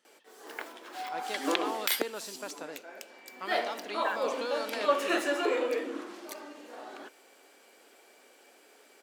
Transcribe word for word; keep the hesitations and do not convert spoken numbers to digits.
að geta náð að spila sinn besta leik. Hann veit aldrei í hvaða stöðu hann er.